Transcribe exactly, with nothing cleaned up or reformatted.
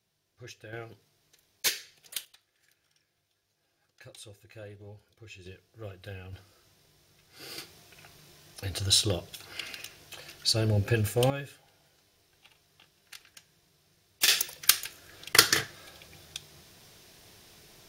push down, cuts off the cable, pushes it right down into the slot. Same on pin five.